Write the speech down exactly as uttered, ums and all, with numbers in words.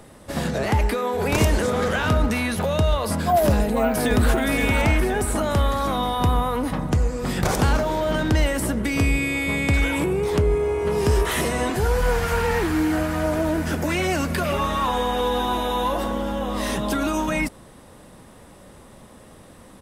Echoing around these walls, fighting to create a song. I don't wanna miss a beat. And on and on we'll go through the ways.